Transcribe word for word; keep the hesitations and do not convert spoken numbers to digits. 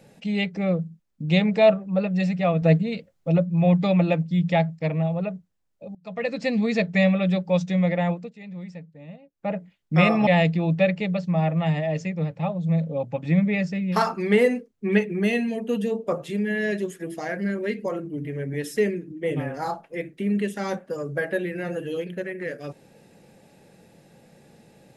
कि एक गेम का मतलब जैसे क्या होता है कि मतलब मोटो मतलब कि क्या करना मतलब कपड़े तो चेंज हो ही सकते हैं, मतलब जो कॉस्ट्यूम वगैरह है वो तो चेंज हो ही सकते हैं, पर मेन हाँ क्या है कि उतर के बस मारना है, ऐसे ही तो है था उसमें, पबजी में भी ऐसे ही है। हाँ, मेन मे, मेन मोटो जो पबजी में है, जो फ्री फायर में है, वही कॉल ऑफ ड्यूटी में भी है, सेम मेन है। हाँ आप एक टीम के साथ बैटल एरिया में ज्वाइन करेंगे, अब